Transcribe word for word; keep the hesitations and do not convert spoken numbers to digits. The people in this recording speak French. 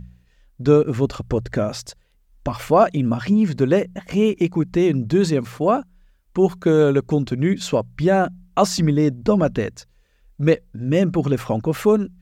de votre podcast. Parfois, il m'arrive de les réécouter une deuxième fois pour que le contenu soit bien assimilé dans ma tête. Mais même pour les francophones,